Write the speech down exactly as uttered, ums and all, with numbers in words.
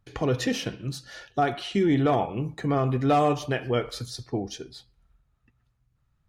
Politicians like Huey Long commanded large networks of supporters.